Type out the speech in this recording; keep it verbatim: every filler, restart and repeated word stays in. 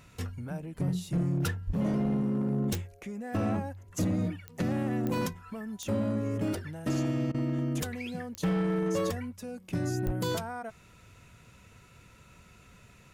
말을 거시워 그날 아침에 먼저 일어나서 Turning on just gentle kiss 날 바라